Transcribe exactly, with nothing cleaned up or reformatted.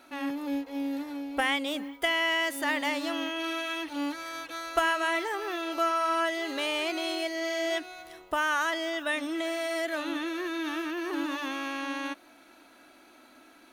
பனித்த சடையும் பவளம்போல் மேனியில் பால் வண்ணீரும்